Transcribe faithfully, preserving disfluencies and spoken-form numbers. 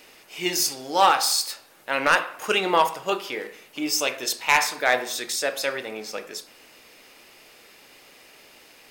his lust, and I'm not putting him off the hook here. He's like this passive guy that just accepts everything. He's like this